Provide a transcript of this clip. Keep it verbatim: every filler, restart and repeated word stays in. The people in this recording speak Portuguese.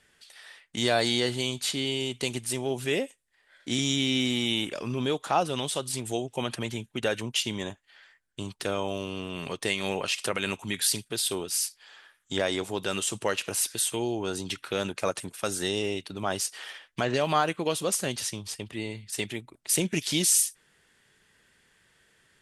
E aí a gente tem que desenvolver. E no meu caso, eu não só desenvolvo, como eu também tenho que cuidar de um time, né? Então, eu tenho, acho que trabalhando comigo, cinco pessoas. E aí eu vou dando suporte para essas pessoas, indicando o que ela tem que fazer e tudo mais. Mas é uma área que eu gosto bastante, assim, sempre, sempre, sempre quis.